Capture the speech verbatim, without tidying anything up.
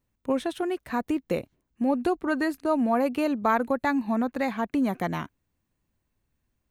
ᱯᱨᱚᱥᱟᱥᱚᱱᱤᱠ ᱠᱷᱟᱹᱛᱤᱨ ᱛᱮ ᱢᱚᱫᱽᱫᱷᱚᱯᱨᱚᱫᱮᱥ ᱫᱚ ᱢᱚᱲᱮᱜᱮᱞ ᱵᱟᱨ ᱜᱚᱴᱟᱝ ᱦᱚᱱᱚᱛ ᱨᱮ ᱦᱟᱹᱴᱤᱧ ᱟᱠᱟᱱᱟ ᱾